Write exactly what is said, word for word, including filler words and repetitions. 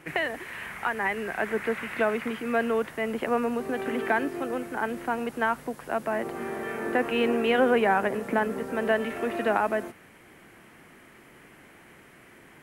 Ah nein, also das ist, glaube ich, nicht immer notwendig. Aber man muss natürlich ganz von unten anfangen mit Nachwuchsarbeit. Da gehen mehrere Jahre ins Land, bis man dann die Früchte der Arbeit